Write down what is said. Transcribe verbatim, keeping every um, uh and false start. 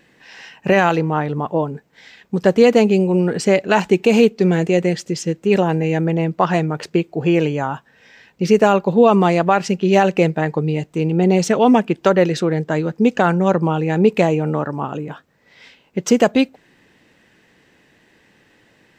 reaalimaailma on. Mutta tietenkin kun se lähti kehittymään tietysti se tilanne ja menee pahemmaksi pikkuhiljaa, niin sitä alkoi huomaa ja varsinkin jälkeenpäin kun miettii, niin menee se omakin todellisuuden taju, että mikä on normaalia ja mikä ei ole normaalia. Että sitä pikku